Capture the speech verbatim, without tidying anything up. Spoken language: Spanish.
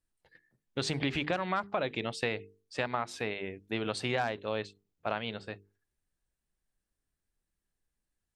Lo simplificaron más para que, no sé, sea más eh, de velocidad y todo eso. Para mí, no sé.